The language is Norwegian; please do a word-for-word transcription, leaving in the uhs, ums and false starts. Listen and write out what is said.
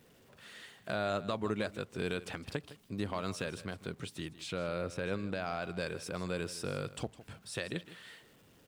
Da bør du lete etter Temptec. De har en serie som heter Prestige-serien. Det er deres, en av deres toppserier.